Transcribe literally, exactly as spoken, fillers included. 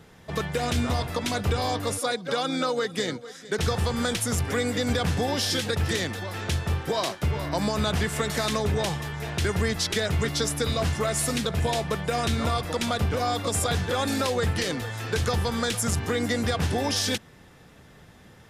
But don't knock on my door, cause I don't know again. The government is bringing their bullshit again. What? I'm on a different kind of war. The rich get richer, still oppressing the poor. But don't knock on my door, cause I don't know again. The government is bringing their bullshit.